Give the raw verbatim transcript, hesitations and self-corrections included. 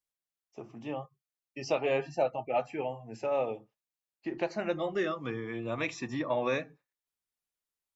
Ça faut le dire, hein. Et ça réagissait à la température, hein. Mais ça, euh, que- personne l'a demandé, hein. Mais un mec s'est dit, en vrai,